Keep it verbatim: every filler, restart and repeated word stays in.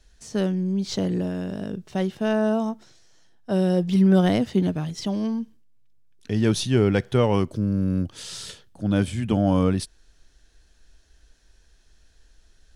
Michelle euh, Pfeiffer, euh, Bill Murray fait une apparition. Et il y a aussi euh, l'acteur euh, qu'on, qu'on a vu dans euh, les